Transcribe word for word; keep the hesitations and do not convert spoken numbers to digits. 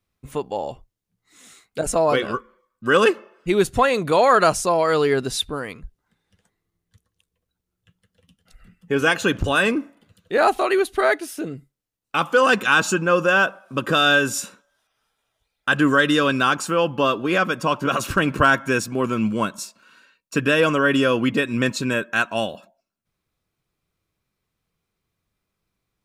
football. That's all Wait, I know. R- really? He was playing guard, I saw earlier this spring. He was actually playing? Yeah, I thought he was practicing. I feel like I should know that because I do radio in Knoxville, but we haven't talked about spring practice more than once. Today on the radio, we didn't mention it at all.